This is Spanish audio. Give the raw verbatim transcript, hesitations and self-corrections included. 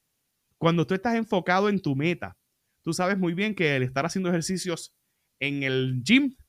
Cuando tú estás enfocado en tu meta, tú sabes muy bien que el estar haciendo ejercicios en el gym